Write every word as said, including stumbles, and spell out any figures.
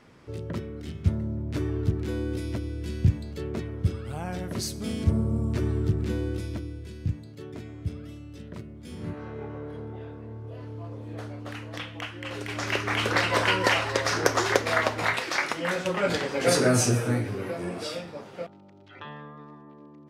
Harvest Moon. Gracias, thank you very much.